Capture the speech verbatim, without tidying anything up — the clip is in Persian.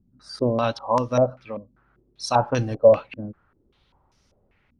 ساعتها وقت را صرف نگاه کرد.